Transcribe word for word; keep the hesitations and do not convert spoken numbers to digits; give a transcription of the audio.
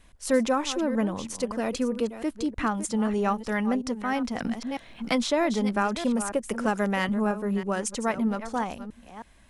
Sir Joshua Reynolds declared he would give fifty pounds to know the author and meant to find him, and Sheridan vowed he must get the clever man, whoever he was, to write him a play.